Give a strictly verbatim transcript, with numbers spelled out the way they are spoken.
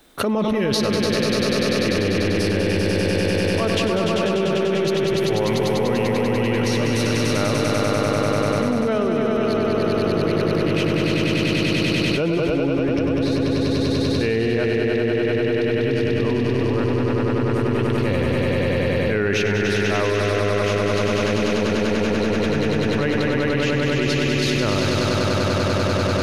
Come up here someday. But you have many things to perform before you can leave your sunset now. Do well your business with completion. Then the moon rejoices. Day after day, goes to work for decay, nourishing his flowers, bright, bright, bright, bright, bright, sky.